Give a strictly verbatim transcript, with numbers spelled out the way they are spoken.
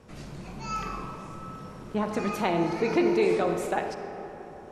You have to pretend. We couldn't do gold statue.